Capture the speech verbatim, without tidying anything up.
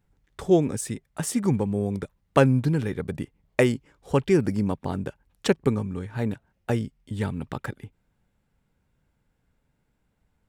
ꯊꯣꯡ ꯑꯁꯤ ꯑꯁꯤꯒꯨꯝꯕ ꯃꯑꯣꯡꯗ ꯄꯟꯗꯨꯅ ꯂꯩꯔꯕꯗꯤ ꯑꯩ ꯍꯣꯇꯦꯜꯗꯒꯤ ꯃꯄꯥꯟꯗ ꯆꯠꯄ ꯉꯝꯂꯣꯏ ꯍꯥꯏꯅ ꯑꯩ ꯌꯥꯝꯅ ꯄꯥꯈꯠꯂꯤ꯫